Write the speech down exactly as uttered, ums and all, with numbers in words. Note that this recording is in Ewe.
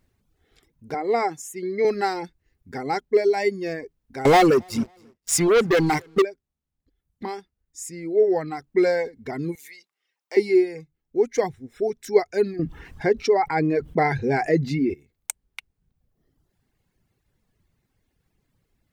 Gala si nyo na galakplẽlae nye gala le dzi si woɖena kple kpa si wowɔna kple ganuvi eye wotsɔa ʋuƒo tua enu hetsɔa aŋekpa hea edzii.